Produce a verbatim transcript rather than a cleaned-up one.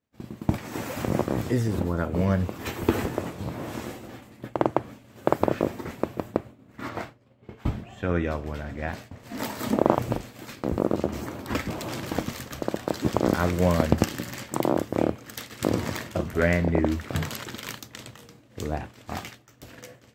This is what I wanted. Show y'all what I got. I won a brand new laptop.